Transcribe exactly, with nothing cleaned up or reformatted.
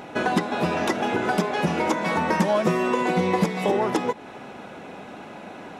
One, four.